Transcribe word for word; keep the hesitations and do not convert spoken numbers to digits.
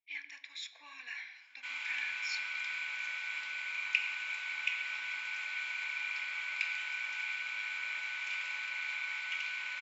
È andato a scuola dopo pranzo.